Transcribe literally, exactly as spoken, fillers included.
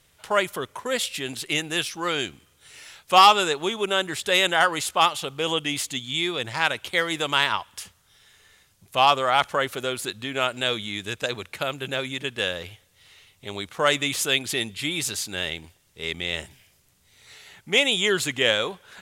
Pray for Christians in this room. Father, that we would understand our responsibilities to you and how to carry them out. Father, I pray for those that do not know you, that they would come to know you today. And we pray these things in Jesus' name. Amen. Many years ago,